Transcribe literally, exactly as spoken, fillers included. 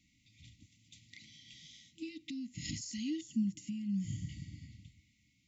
ютуб союз мультфильм.